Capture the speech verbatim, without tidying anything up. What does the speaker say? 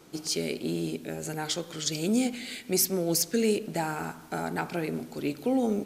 I za naše okruženje mi smo uspeli da napravimo kurikulum